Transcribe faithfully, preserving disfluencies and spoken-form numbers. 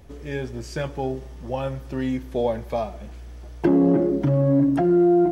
Is the simple one, three, four, and five.